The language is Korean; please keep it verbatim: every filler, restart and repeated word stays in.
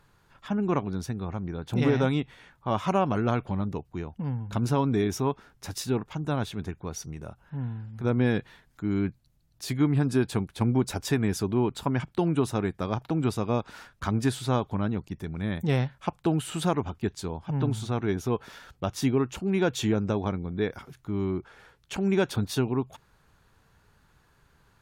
하는 거라고 저는 생각을 합니다. 정부 예. 여당이 하라 말라 할 권한도 없고요. 음. 감사원 내에서 자체적으로 판단하시면 될 것 같습니다. 음. 그다음에 그 지금 현재 정, 정부 자체 내에서도 처음에 합동조사로 했다가 합동조사가 강제수사 권한이 없기 때문에 예. 합동수사로 바뀌었죠. 합동수사로 해서 마치 이걸 총리가 지휘한다고 하는 건데 그 총리가 전체적으로